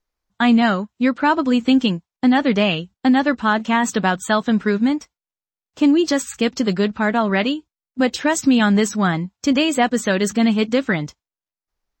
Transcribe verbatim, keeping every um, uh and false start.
I know, you're probably thinking, another day, another podcast about self-improvement? Can we just skip to the good part already? But trust me on this one, today's episode is gonna hit different.